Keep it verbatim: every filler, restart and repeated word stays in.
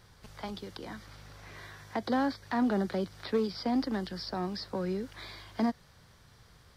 Thank you, dear. At last, I'm going to play three sentimental songs for you. And